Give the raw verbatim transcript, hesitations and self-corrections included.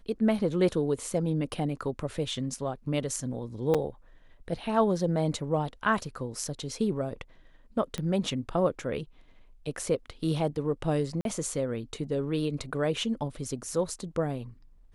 It mattered little with semi-mechanical professions like medicine or the law, but how was a man to write articles such as he wrote, not to mention poetry, except he had the repose necessary to the reintegration of his exhausted brain?